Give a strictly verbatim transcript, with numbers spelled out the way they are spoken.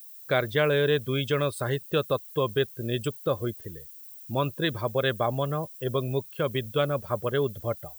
କାର୍ଯ୍ୟାଳୟରେ ଦୁଇଜଣ ସାହିତ୍ୟ ତତ୍ତ୍ୱବିତ୍ ନିଯୁକ୍ତ ହୋଇଥିଲେ, ମନ୍ତ୍ରୀ ଭାବରେ ବାମନ ଏବଂ ମୁଖ୍ୟ ବିଦ୍ୱାନ ଭାବରେ ଉଦ୍ଭଟ ।